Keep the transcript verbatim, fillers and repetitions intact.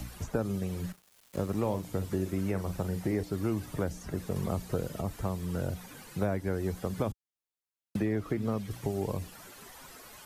ställning överlag för att bli V M, att han inte är så ruthless liksom, att, att han äh, vägrar ge upp en plats. Det är skillnad på